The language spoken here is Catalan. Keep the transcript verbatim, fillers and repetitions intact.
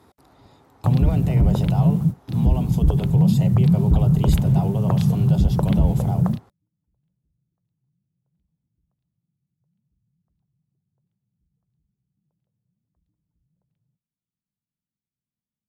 Amb una mantega vegetal, molt en foto de color sèpia que evoca la trista taula de les fondes Escoda o Frau.